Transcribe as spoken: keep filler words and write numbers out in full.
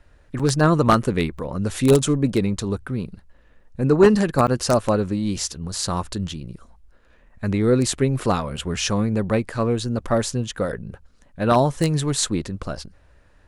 It was now the month of April, and the fields were beginning to look green, and the wind had got itself out of the east and was soft and genial, and the early spring flowers were showing their bright colours in the parsonage garden, and all things were sweet and pleasant.